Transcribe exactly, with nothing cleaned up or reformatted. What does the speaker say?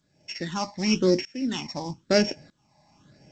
to help rebuild Fremantle, both